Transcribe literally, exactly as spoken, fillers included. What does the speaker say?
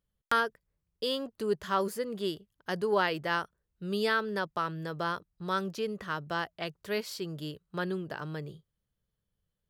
ꯃꯍꯥꯛ ꯏꯪ ꯇꯨ ꯊꯥꯎꯖꯟꯒꯤ ꯑꯗꯨꯋꯥꯏꯗ ꯃꯤꯌꯥꯝꯅ ꯄꯥꯝꯅꯕ ꯃꯥꯡꯖꯤꯟ ꯊꯥꯕ ꯑꯦꯛꯇ꯭ꯔꯦꯁꯁꯤꯡꯒꯤ ꯃꯅꯨꯡꯗ ꯑꯃꯅꯤ꯫